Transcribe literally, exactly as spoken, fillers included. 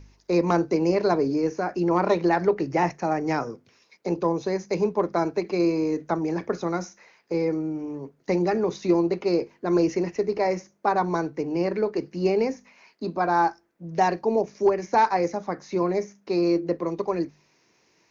eh, mantener la belleza y no arreglar lo que ya está dañado. Entonces es importante que también las personas eh, tengan noción de que la medicina estética es para mantener lo que tienes y para dar como fuerza a esas facciones que de pronto con el